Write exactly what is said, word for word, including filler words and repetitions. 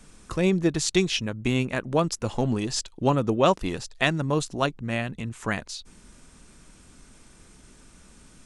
claimed the distinction of being at once the homeliest, one of the wealthiest, and the most liked man in France.